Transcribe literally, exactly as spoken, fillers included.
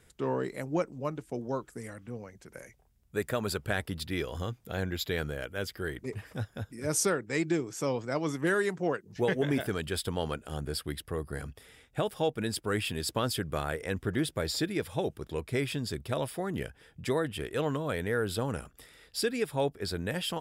story and what wonderful work they are doing today. They come as a package deal, huh? I understand that. That's great. Yes, sir. They do. So that was very important. Well, we'll meet them in just a moment on this week's program. Health, Hope, and Inspiration is sponsored by and produced by City of Hope with locations in California, Georgia, Illinois, and Arizona. City of Hope is a national